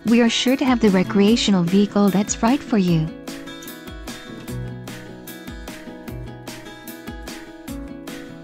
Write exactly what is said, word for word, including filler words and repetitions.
we are sure to have the recreational vehicle that's right for you.